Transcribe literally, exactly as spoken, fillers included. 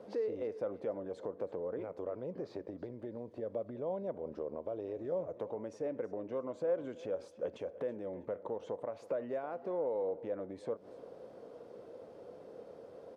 Sì. E salutiamo gli ascoltatori. Naturalmente siete i benvenuti a Babilonia, buongiorno Valerio. Esatto, come sempre, buongiorno Sergio, ci, ci attende un percorso frastagliato, pieno di sorprese.